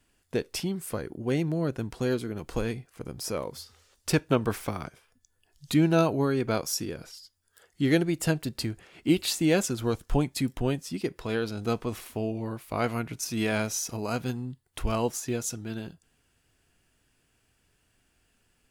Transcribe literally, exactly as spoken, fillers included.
that team fight way more than players are going to play for themselves. Tip number five, do not worry about C S. You're going to be tempted to. Each C S is worth zero point two points. You get players end up with four, five hundred C S, eleven, twelve C S a minute.